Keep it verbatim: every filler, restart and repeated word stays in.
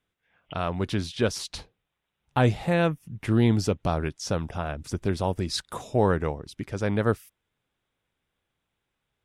um, which is just, I have dreams about it sometimes, that there's all these corridors, because I never